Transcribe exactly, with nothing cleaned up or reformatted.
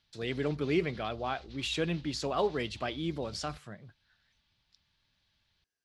we don't believe in God. Why we shouldn't be so outraged by evil and suffering.